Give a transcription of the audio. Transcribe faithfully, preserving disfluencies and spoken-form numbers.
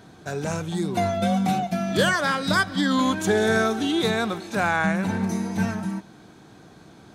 I love you. Yeah, I love you till the end of time.